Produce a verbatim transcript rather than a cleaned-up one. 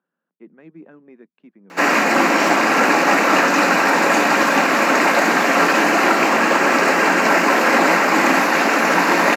It may be only the keeping of...